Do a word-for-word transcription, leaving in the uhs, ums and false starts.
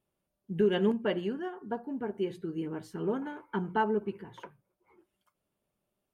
Durant un període va compartir estudi a Barcelona amb Pablo Picasso.